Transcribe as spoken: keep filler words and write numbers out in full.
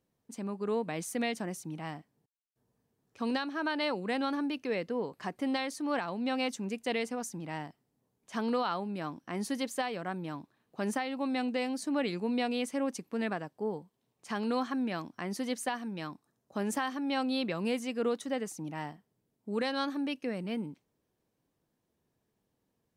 제목으로 말씀을 전했습니다. 경남 함안의 오랜원 한빛교회도 같은 날 이십구 명의 중직자를 세웠습니다. 장로 아홉 명, 안수집사 열한 명, 권사 일곱 명 등 이십칠 명이 새로 직분을 받았고 장로 한 명, 안수집사 한 명, 권사 한 명이 명예직으로 추대됐습니다. 오랜원 한빛교회는